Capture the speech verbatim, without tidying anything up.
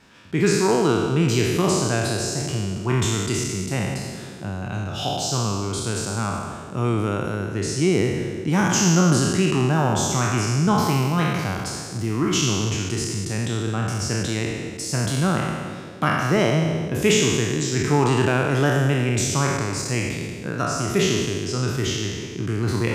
Because for all the media fuss about a second winter of discontent uh, and the hot summer we were supposed to have over uh, this year, the actual numbers of people now on strike is nothing like that of the original winter of discontent over nineteen seventy-eight to seventy-nine. Back then, official figures recorded about eleven million strike days taken. Uh, that's the official figures. Unofficially, it would be a little bit